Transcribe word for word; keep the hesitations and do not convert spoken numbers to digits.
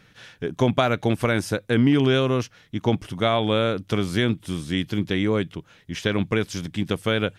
Compara com França a mil euros e com Portugal a trezentos e trinta e oito. Isto eram preços de quinta-feira